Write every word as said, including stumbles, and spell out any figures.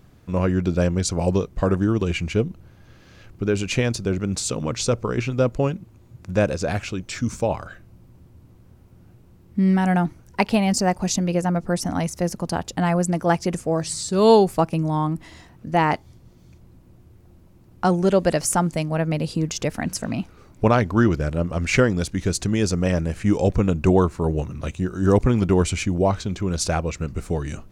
don't know how your dynamics have all but part of your relationship, but there's a chance that there's been so much separation at that point that is actually too far. Mm, I don't know. I can't answer that question because I'm a person that likes physical touch, and I was neglected for so fucking long that a little bit of something would have made a huge difference for me. Well, I agree with that. I'm, I'm sharing this because to me as a man, if you open a door for a woman, like you're, you're opening the door so she walks into an establishment before you.